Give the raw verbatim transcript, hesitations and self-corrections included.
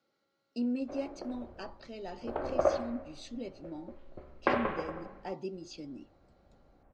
Immédiatement après la répression du soulèvement, Camden a démissionné.